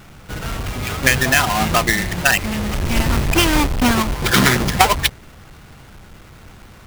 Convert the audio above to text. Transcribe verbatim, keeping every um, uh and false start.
Where's it now? On top of your tank.